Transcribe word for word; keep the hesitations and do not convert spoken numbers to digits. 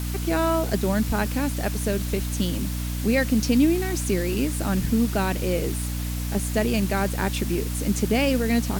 Heck y'all, Adorned Podcast, episode fifteen. We are continuing our series on who God is, a study in God's attributes. And today we're going to talk